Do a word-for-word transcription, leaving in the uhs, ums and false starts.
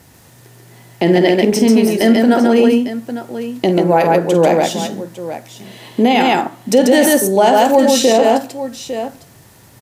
And then, and it continues, continues infinitely, infinitely in the rightward direction. direction. Now, did, did this leftward shift, shift